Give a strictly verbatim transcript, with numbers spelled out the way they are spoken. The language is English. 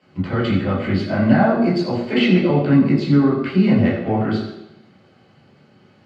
in thirty countries, and now it's officially opening its European headquarters